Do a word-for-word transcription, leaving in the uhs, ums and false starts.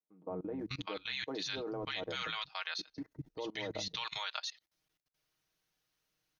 Tundval leiutisel põhipöörlevad harjased, mis pühkis tolmu edasi.